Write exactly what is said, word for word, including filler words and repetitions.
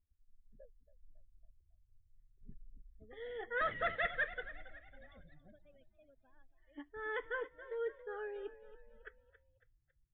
I'm so sorry.